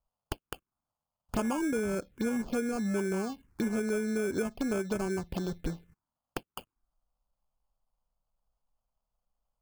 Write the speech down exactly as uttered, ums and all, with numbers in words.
Kamande y'ihenya muno ihenya ine yakunegerana kamutu